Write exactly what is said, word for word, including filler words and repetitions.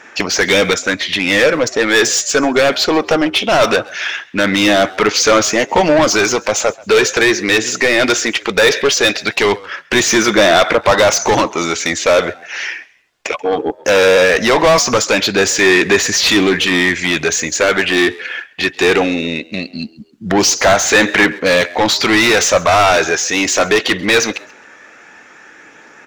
que você ganha bastante dinheiro, mas tem meses que você não ganha absolutamente nada. Na minha profissão, assim, é comum, às vezes, eu passar dois, três meses ganhando, assim, tipo, dez por cento do que eu preciso ganhar para pagar as contas, assim, sabe? Então, é, e eu gosto bastante desse, desse estilo de vida, assim, sabe? De, de ter um, um buscar sempre é, construir essa base, assim, saber que mesmo que